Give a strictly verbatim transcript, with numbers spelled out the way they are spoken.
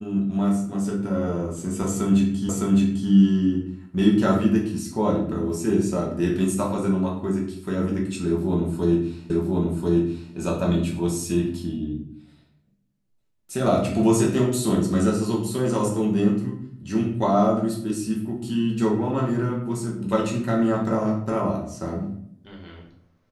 uma, uma certa sensação de que, sensação de que meio que a vida que escolhe para você, sabe? De repente você está fazendo uma coisa que foi a vida que te levou, não foi, levou, não foi exatamente você que, sei lá, tipo, você tem opções, mas essas opções elas estão dentro de um quadro específico que de alguma maneira você vai te encaminhar para para lá, sabe? Uhum.